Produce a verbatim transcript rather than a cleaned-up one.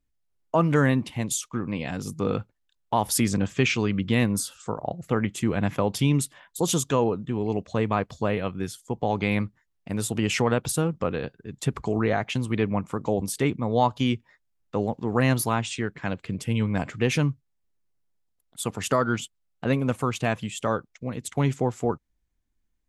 under intense scrutiny as the offseason officially begins for all thirty-two N F L teams. So let's just go do a little play-by-play of this football game. And this will be a short episode, but a, a typical reactions. We did one for Golden State, Milwaukee, the, the Rams last year, kind of continuing that tradition. So for starters, I think in the first half you start, it's twenty-four fourteen